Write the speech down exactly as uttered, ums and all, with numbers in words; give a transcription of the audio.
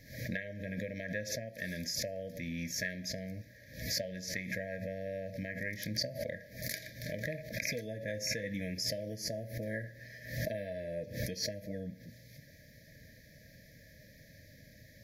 Now I'm going to go to my desktop and install the Samsung solid state drive uh, migration software. Okay, so like I said, you install the software. Uh, the software